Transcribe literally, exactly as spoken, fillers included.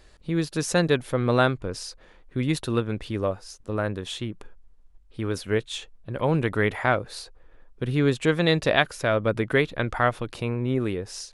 He was descended from Melampus, who used to live in Pylos, the land of sheep. He was rich and owned a great house, but he was driven into exile by the great and powerful king Neleus.